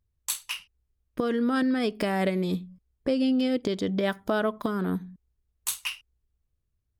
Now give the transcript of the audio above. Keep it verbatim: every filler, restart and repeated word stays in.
Pol mon ma i kare ni pe gingeo tedo dek poto kono.